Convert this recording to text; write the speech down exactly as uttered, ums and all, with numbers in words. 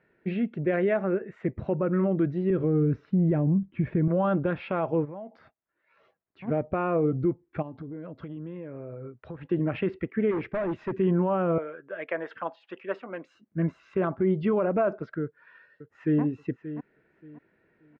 Logique derrière, c'est probablement de dire euh, si un, tu fais moins d'achats-reventes, tu vas pas, euh, entre guillemets, euh, profiter du marché et spéculer. Je pense que c'était une loi euh, avec un esprit anti-spéculation, même si, même si c'est un peu idiot à la base, parce que c'est